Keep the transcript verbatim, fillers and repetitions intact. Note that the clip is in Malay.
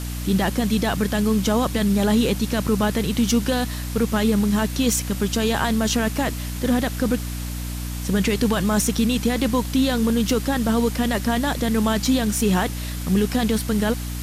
Tindakan tidak bertanggungjawab dan menyalahi etika perubatan itu juga berupaya menghakis kepercayaan masyarakat terhadap keber... Sementara itu, buat masa kini tiada bukti yang menunjukkan bahawa kanak-kanak dan remaja yang sihat memerlukan dos penggal